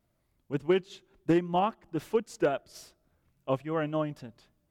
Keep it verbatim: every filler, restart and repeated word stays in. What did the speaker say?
with which they mock the footsteps of your anointed.